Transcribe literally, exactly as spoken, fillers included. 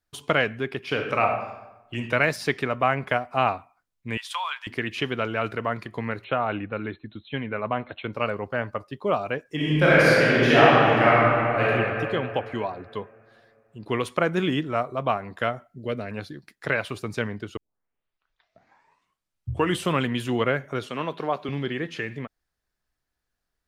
spread che c'è tra l'interesse che la banca ha nei soldi che riceve dalle altre banche commerciali, dalle istituzioni della Banca Centrale Europea in particolare, e l'interesse che invece applica ai clienti, che è un po' più alto. In quello spread lì la, la banca guadagna, crea sostanzialmente solo. Quali sono le misure? Adesso non ho trovato numeri recenti, ma